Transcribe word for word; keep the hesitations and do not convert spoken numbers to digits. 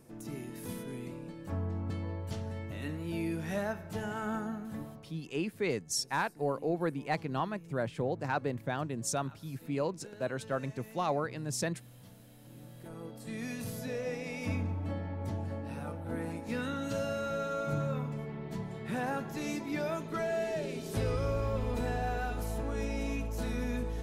And you have done. P aphids at or over the economic threshold have been found in some pea fields that are starting to flower in the central. Go to say how great your love, how deep your grace.